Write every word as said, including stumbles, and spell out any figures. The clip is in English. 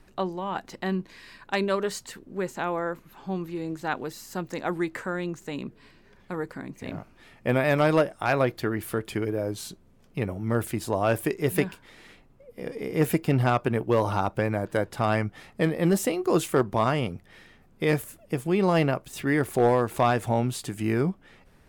a lot. And I noticed with our home viewings that was something, a recurring theme, a recurring theme. Yeah. And I, and I like I like to refer to it as, you know, Murphy's Law. If it, if yeah. it if it can happen, it will happen at that time. And and the same goes for buying. If if we line up three or four or five homes to view,